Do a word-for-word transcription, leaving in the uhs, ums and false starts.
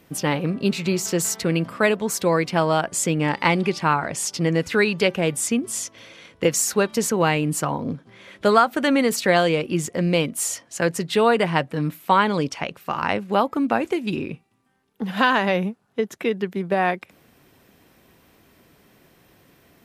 His name introduced us to an incredible storyteller, singer and guitarist, and in the three decades since, they've swept us away in song. The love for them in Australia is immense, so it's a joy to have them finally take five. Welcome, both of you. Hi, it's good to be back.